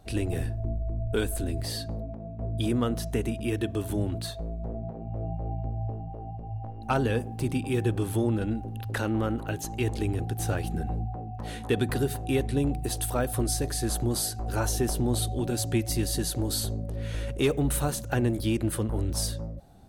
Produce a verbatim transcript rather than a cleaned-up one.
Erdlinge, Earthlings, jemand, der die Erde bewohnt. Alle, die die Erde bewohnen, kann man als Erdlinge bezeichnen. Der Begriff Erdling ist frei von Sexismus, Rassismus oder Speziesismus. Er umfasst einen jeden von uns.